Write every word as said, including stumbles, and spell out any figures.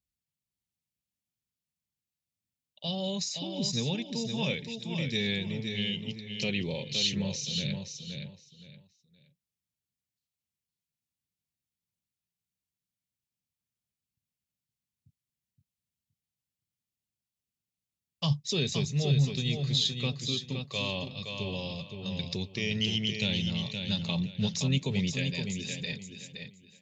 ああ、そうですね。割と、はい、一人で飲み行ったりはしますね。あ、そうですそうです。もうほんとに串カツとか、あとは、なんだろ、土手煮みたいな、なんかもつ煮込みみたいなやつですね。